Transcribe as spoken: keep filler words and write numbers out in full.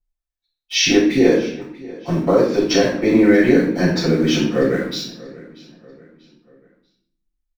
She appeared on both the Jack Benny radio and television programs.